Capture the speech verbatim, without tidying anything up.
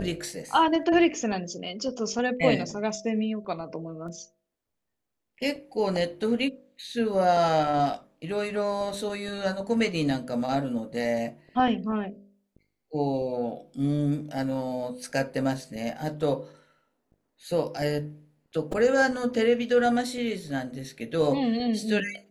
フリックスです。あ、ネットフリックスなんですね。ちょっとそれっぽいのええ。探してみようかなと思います。結構ネットフリックスはいろいろそういうあのコメディなんかもあるので、はいはい。こう、うん、あの、使ってますね。あと、そう、えっと、これはあのテレビドラマシリーズなんですけど、うんうんストレンうん。